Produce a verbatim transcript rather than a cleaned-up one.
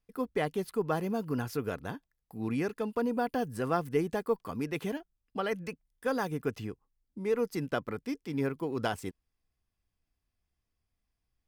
को प्याकेजको बारेमा गुनासो गर्दा कुरियर कम्पनीबाट जवाफदेहिताको कमी देखेर मलाई दिक्क लागेको थियो। मेरो चिन्ताप्रति तिनीहरूको उदासीन